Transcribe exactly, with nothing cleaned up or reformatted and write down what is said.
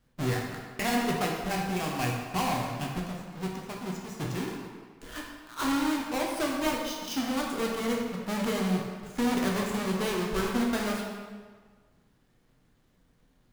Yeah. And if I can't be on my phone, like, what the, what the fuck am I supposed to do? Um, also, yeah, she, she wants organic vegan food every single day. We're going to find out